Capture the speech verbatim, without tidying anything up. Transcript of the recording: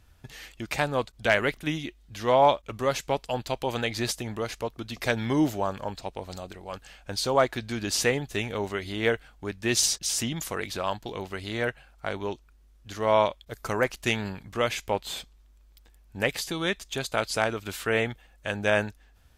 You cannot directly draw a brush pot on top of an existing brush pot, but you can move one on top of another one. And so I could do the same thing over here with this seam, for example. Over here I will draw a correcting brush pot next to it, just outside of the frame, and then